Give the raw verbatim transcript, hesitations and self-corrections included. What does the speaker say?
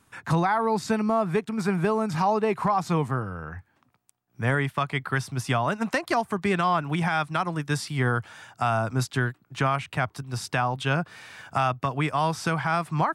Collateral Cinema, Victims and Villains Holiday Crossover. Merry fucking Christmas, y'all. And, and thank y'all for being on. We have not only this year uh, Mister Josh, Captain Nostalgia, uh, but we also have Mark